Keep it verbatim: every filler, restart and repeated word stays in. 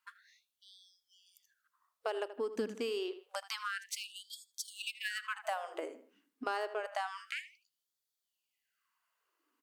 వాళ్ళ కూతురిది బుద్ధి మార్చాలని బాధపడతా ఉంటుంది. బాధపడతా ఉంటే